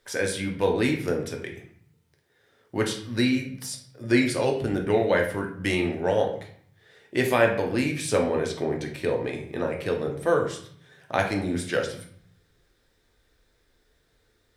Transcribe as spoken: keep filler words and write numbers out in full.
as you believe them to be, which leads leaves open the doorway for being wrong. If I believe someone is going to kill me and I kill them first, I can use justif-